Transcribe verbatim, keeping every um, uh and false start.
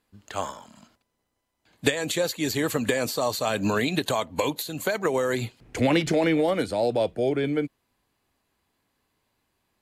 Tom. Dan Chesky is here from Dan's Southside Marine to talk boats in February. twenty twenty-one is all about boat inventory.